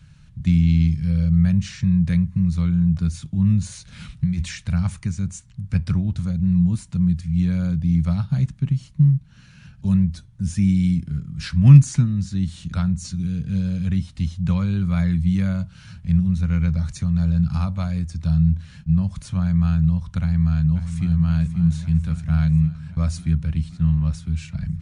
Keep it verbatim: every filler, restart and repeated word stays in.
Die äh, Menschen denken sollen, dass uns mit Strafgesetz bedroht werden muss, damit wir die Wahrheit berichten. Und sie äh, schmunzeln sich ganz äh, richtig doll, weil wir in unserer redaktionellen Arbeit dann noch zweimal, noch dreimal, noch viermal uns hinterfragen, was wir berichten und was wir schreiben.